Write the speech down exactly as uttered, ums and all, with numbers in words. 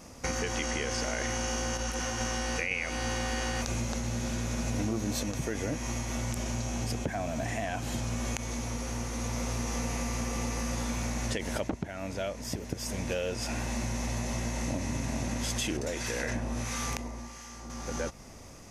fifty P S I. Damn. Removing some refrigerant. It's a pound and a half. Take a couple pounds out and see what this thing does. There's two right there. But that